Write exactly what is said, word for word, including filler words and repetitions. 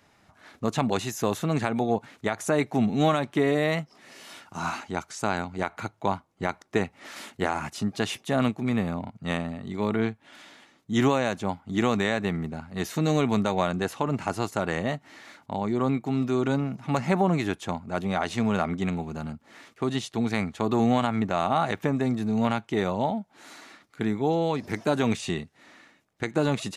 너 참 멋있어. 수능 잘 보고 약사의 꿈 응원할게. 아, 약사요. 약학과, 약대. 야, 진짜 쉽지 않은 꿈이네요. 예, 이거를 이뤄야죠. 이뤄내야 됩니다. 예, 수능을 본다고 하는데 서른다섯 살에 어, 이런 꿈들은 한번 해보는 게 좋죠. 나중에 아쉬움으로 남기는 것보다는. 효진 씨 동생, 저도 응원합니다. 에프엠 대행진 응원할게요. 그리고 백다정 씨. 백다정 씨,